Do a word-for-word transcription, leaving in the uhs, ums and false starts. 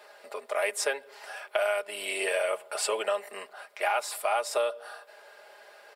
und dreizehn die sogenannten Glasfaser